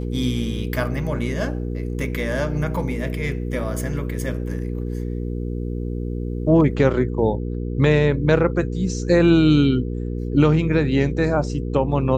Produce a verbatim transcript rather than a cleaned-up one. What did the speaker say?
y carne molida, te queda una comida que te vas a enloquecer, te digo. Uy, qué rico. ¿Me, me repetís el, los ingredientes? Así tomo nota